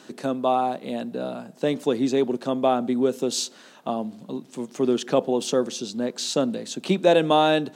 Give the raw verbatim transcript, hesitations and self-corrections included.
to come by, and uh, thankfully he's able to come by and be with us um, for, for those couple of services next Sunday. So keep that in mind.